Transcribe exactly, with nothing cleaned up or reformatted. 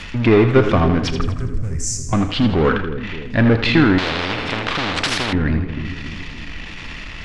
gave the thumb its place on the keyboard, and materially improved hearing.